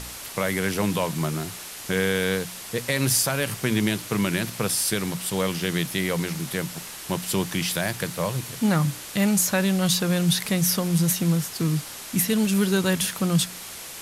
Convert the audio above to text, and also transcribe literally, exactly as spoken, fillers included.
para a Igreja é um dogma, não é? É necessário arrependimento permanente para ser uma pessoa L G B T e ao mesmo tempo uma pessoa cristã, católica? Não, é necessário nós sabermos quem somos acima de tudo e sermos verdadeiros connosco.